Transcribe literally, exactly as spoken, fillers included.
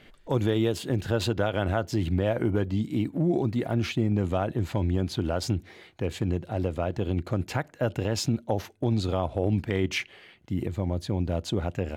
Und wer jetzt Interesse daran hat, sich mehr über die E U und die anstehende Wahl informieren zu lassen, der findet alle weiteren Kontaktadressen auf unserer Homepage. Die Information dazu hatte